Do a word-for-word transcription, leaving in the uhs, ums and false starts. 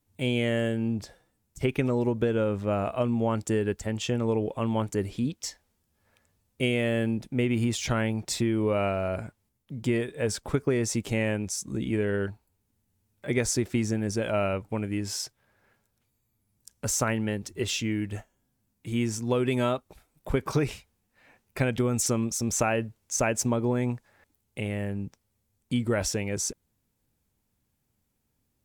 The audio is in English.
and taken a little bit of uh, unwanted attention, a little unwanted heat. And maybe he's trying to uh, get as quickly as he can, either, I guess if he's in his, uh, one of these assignment issued, he's loading up quickly, kind of doing some, some side, side smuggling and egressing as